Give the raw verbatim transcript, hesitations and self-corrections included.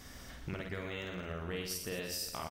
I'm going to go in, I'm going to erase this off